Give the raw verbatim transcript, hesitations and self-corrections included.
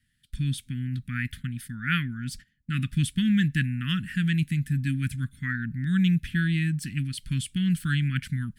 postponed by twenty-four hours. Now, the postponement did not have anything to do with required mourning periods. It was postponed for a much more